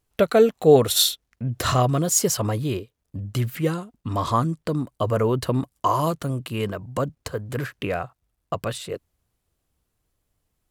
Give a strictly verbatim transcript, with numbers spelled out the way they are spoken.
टकल्कोर्स् धावनस्य समये दिव्या महान्तम् अवरोधम् आतङ्केन बद्धदृष्ट्या अपश्यत्।